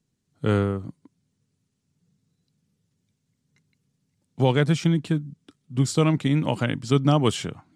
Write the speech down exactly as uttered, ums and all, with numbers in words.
واقعیتش اینه که دوست دارم که این آخرین اپیزود نباشه.